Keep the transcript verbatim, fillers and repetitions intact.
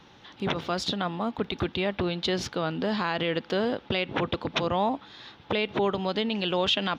இப்போ ஃபஸ்ட்டு நம்ம குட்டி குட்டியாக டூ இன்ச்சஸ்க்கு வந்து ஹேர் எடுத்து பிளேட் போட்டுக்க போகிறோம். பிளேட் போடும்போதே நீங்கள் லோஷன்